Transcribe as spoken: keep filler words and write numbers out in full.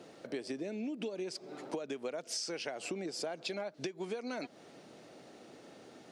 P S D nu doresc cu adevărat să-și asume sarcina de guvernant.